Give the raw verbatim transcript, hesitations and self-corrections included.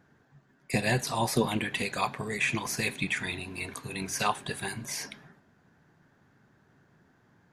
Cadets also undertake operational safety training including self-defense.